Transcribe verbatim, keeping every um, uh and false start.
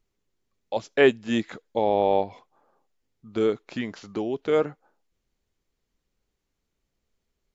Az egyik a The King's Daughter,